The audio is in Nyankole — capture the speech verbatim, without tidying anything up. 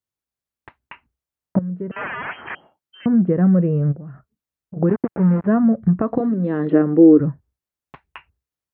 Omugyera muraingwa ogurikugumizamu mpaka omu nyanja mburu.